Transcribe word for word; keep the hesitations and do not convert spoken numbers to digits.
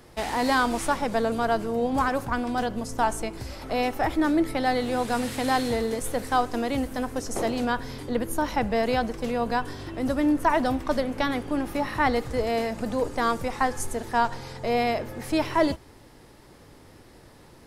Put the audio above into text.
آلام مصاحبة للمرض ومعروف عنه مرض مستعصي، فإحنا من خلال اليوغا من خلال الاسترخاء وتمارين التنفس السليمة اللي بتصاحب رياضة اليوغا إنه بنساعدهم قدر الإمكان يكونوا في حالة هدوء تام، في حالة استرخاء، في حالة